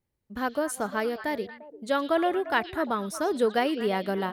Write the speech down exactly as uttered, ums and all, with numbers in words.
ଭାଗ ସହାୟତାରେ ଜଙ୍ଗଲରୁ କାଠ ବାଉଁଶ ଯୋଗାଇ ଦିଆଗଲା ।